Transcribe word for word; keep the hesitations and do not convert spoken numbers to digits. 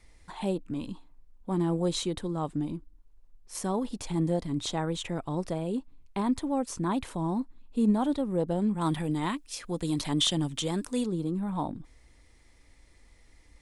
hate me when I wish you to love me." So he tended and cherished her all day, and towards nightfall, he knotted a ribbon round her neck with the intention of gently leading her home.